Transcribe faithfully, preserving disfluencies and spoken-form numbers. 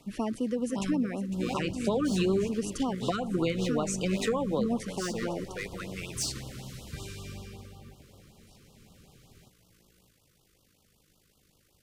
I fancied there was a tremor in me. I told you he was touched. Baldwin was in trouble. Mortified by it.